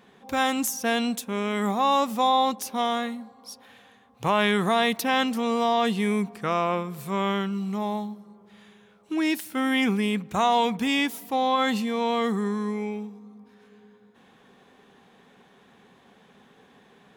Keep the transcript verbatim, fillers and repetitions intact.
and center of all times, by right and law you govern all. We freely bow before your rule.